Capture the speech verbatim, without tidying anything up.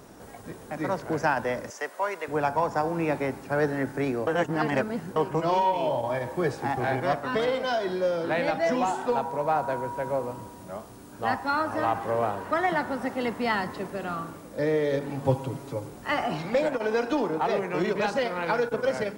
Eh, però scusate, se poi di quella cosa unica che avete nel frigo, no, è questo il problema. Eh, appena il... Lei l'ha prova provata questa cosa? No. No, la cosa? L'ha provata. Qual è la cosa che le piace però? Eh, un po' tutto. Eh. Meno le verdure. Ho detto, io per esempio, ho detto per esempio